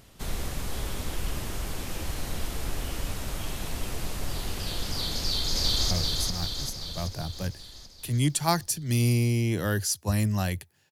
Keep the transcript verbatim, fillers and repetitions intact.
Oh, it's not, it's not about that. But can you talk to me or explain, like,